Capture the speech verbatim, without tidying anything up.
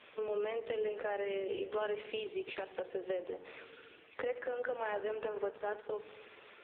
Sunt momentele în care îi doare fizic și asta se vede. Cred că încă mai avem de învățat să